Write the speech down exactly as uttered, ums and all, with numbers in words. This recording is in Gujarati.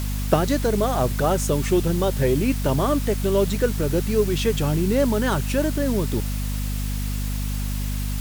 તાજેતરમાં અવકાશ સંશોધનમાં થયેલી તમામ ટેકનોલોજીકલ પ્રગતિઓ વિશે જાણીને મને આશ્ચર્ય થયું હતું.